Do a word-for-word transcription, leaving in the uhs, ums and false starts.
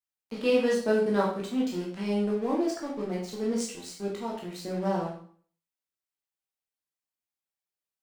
It gave us both an opportunity of paying the warmest compliments to the mistress who had taught her so well.